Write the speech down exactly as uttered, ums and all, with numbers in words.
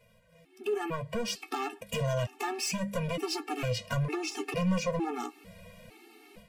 Durant el postpart i la lactància també desapareix amb l'ús de cremes hormonals.